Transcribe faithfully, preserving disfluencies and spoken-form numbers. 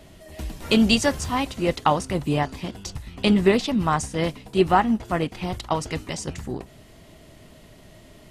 In dieser Zeit wird ausgewertet, in welchem Maße die Warenqualität ausgebessert wurde.